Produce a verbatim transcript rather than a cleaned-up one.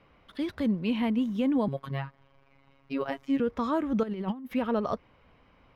تحقيق مهني ومقنع. يؤثر التعرض للعنف على الأطفال